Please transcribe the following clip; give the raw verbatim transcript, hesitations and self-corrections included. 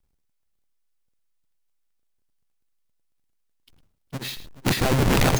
Dış, dışarıda dışarı